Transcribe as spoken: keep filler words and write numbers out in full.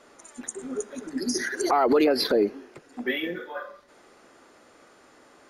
Alright, what do you have to say?